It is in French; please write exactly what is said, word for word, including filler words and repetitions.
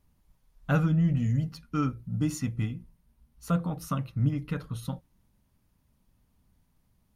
Avenue du huit E B C P, cinquante-cinq mille quatre cents.